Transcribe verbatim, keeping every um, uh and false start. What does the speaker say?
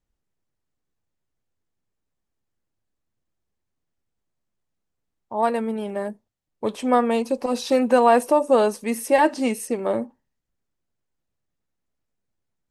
Olha, menina, ultimamente eu tô assistindo The Last of Us, viciadíssima.